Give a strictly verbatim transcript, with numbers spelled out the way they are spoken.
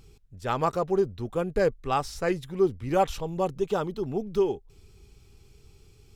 জামাকাপড়ের দোকানটায় প্লাস সাইজগুলোর বিরাট সম্ভার দেখে আমি তো মুগ্ধ!